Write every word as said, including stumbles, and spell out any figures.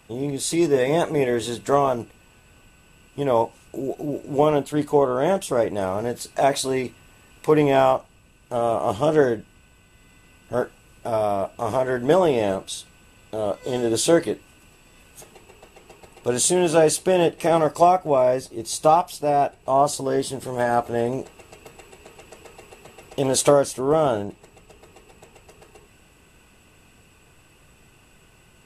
And you can see the amp meters is drawing, you know, one and three quarter amps right now, and it's actually putting out uh, a hundred or uh, a hundred milliamps uh, into the circuit. But as soon as I spin it counterclockwise, it stops that oscillation from happening, and it starts to run.